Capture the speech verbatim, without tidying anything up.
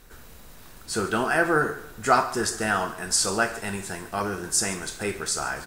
So don't ever drop this down and select anything other than same as paper size.